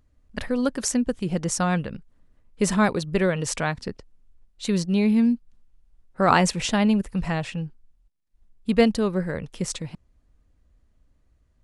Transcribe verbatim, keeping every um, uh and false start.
But her look of sympathy had disarmed him. His heart was bitter and distracted. She was near him. Her eyes were shining with compassion. He bent over her and kissed her hand.